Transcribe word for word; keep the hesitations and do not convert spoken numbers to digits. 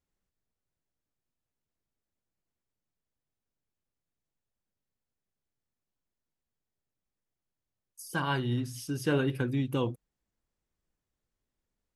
鲨鱼吃下了一颗绿豆。